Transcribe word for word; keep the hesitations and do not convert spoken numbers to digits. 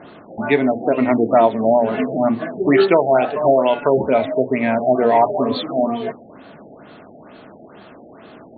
giving us seven hundred thousand dollars. Um, we still had to parallel process looking at other options. Um,